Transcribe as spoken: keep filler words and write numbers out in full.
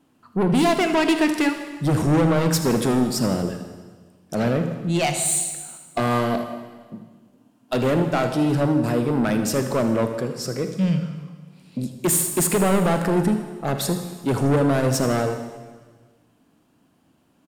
वो भी आप एम्बॉडी करते हो? ये हु एम आई एक स्पिरिचुअल सवाल है, am I right? Yes. Again uh, ताकि हम भाई के माइंडसेट को अनलॉक कर सके, hmm. इस इसके बारे में बात करी थी आपसे, ये हु एम आई सवाल।